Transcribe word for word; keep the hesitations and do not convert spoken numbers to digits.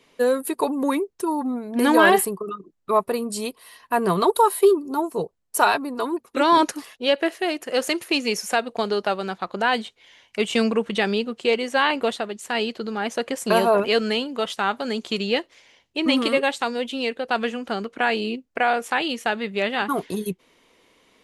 eh, ficou muito Não melhor, é? assim, quando eu aprendi. Ah, não, não tô afim, não vou, sabe? Não. Pronto. E é perfeito. Eu sempre fiz isso, sabe? Quando eu tava na faculdade, eu tinha um grupo de amigos que eles, ai, gostava de sair e tudo mais. Só que assim, eu, Aham. eu nem gostava, nem queria. E nem queria Uhum. gastar o meu dinheiro que eu tava juntando pra ir pra sair, sabe? Viajar. Não, e